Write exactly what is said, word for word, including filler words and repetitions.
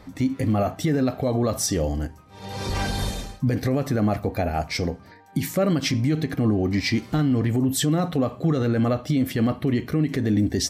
e malattie della coagulazione. Bentrovati da Marco Caracciolo. I farmaci biotecnologici hanno rivoluzionato la cura delle malattie infiammatorie croniche dell'intestino.